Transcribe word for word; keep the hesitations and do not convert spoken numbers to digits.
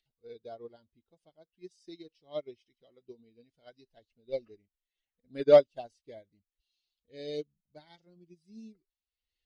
در المپیکا فقط توی سه یا چهار رشته که حالا دو میدانی فقط یه تک مدال داریم، مدال کسب کردیم. برنامه‌ریزی